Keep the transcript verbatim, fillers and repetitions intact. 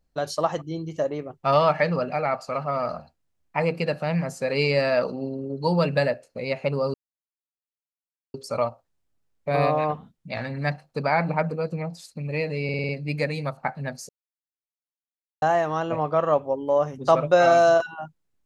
بتاعت صلاح الدين دي تقريبا. اه حلوة القلعة بصراحة، حاجة كده فاهم، أثرية وجوه البلد، فهي حلوة أوي بصراحة. ف اه. يعني إنك تبقى قاعد لحد دلوقتي ما رحتش اسكندرية، دي دي جريمة في حق نفسك لا يا معلم اجرب والله. طب بصراحة.